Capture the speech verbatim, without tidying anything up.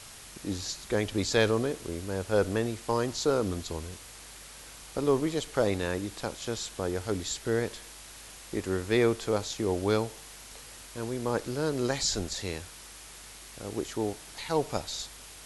is going to be said on it. We may have heard many fine sermons on it. But Lord, we just pray now you touch us by your Holy Spirit. You'd reveal to us your will. And we might learn lessons here uh, which will help us